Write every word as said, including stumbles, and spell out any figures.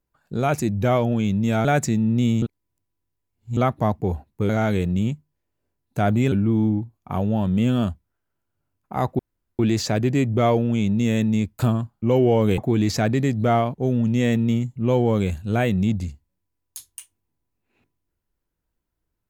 láti dá ohun ìní ara láti ní lápapọ̀ pẹ̀lú ara rẹ̀ ní tàbí pẹ̀lú àwọn mìíràn. A kò lè ṣàdédé gba ohun ìní ẹni kan lọ́wọ́ rẹ̀. A kò lè ṣàdédé gba ohun ìní ẹni lọ́wọ́ rẹ̀ láì nídìí.